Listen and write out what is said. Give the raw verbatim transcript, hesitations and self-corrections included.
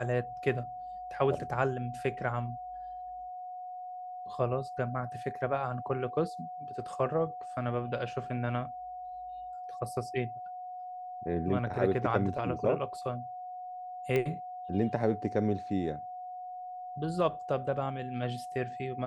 حالات كده، تحاول تتعلم فكرة عامة. خلاص جمعت فكرة بقى عن كل قسم، بتتخرج فأنا ببدأ أشوف إن أنا أتخصص إيه بقى. اللي وأنا انت كده حابب كده تكمل عدت فيه على كل صح؟ الأقسام. إيه؟ اللي انت حابب تكمل فيه يعني. بالظبط. طب ده بعمل ماجستير فيه